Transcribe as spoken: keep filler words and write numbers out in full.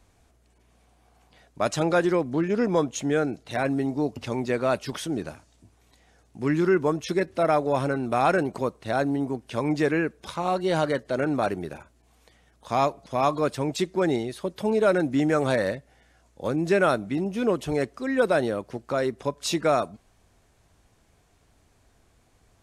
마찬가지로 물류를 멈추면 대한민국 경제가 죽습니다. 물류를 멈추겠다라고 하는 말은 곧 대한민국 경제를 파괴하겠다는 말입니다. 과, 과거 정치권이 소통이라는 미명하에 언제나 민주노총에 끌려다녀 국가의 법치가